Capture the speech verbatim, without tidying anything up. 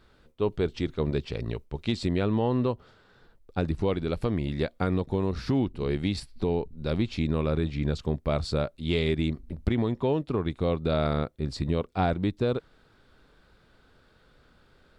per circa un decennio. Pochissimi al mondo, al di fuori della famiglia, hanno conosciuto e visto da vicino la regina scomparsa ieri. Il primo incontro, ricorda il signor Arbiter,